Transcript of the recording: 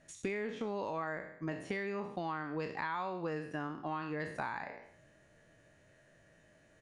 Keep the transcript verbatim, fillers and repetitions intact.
spiritual or material form without wisdom on your side.